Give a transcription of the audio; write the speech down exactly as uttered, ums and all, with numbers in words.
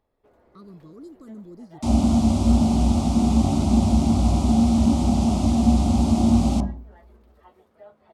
அவன் பவுலிங் பண்ணும்போது